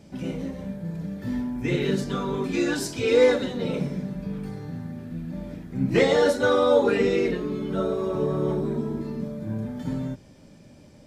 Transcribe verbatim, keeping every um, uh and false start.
There's no use giving in, and there's no way to know.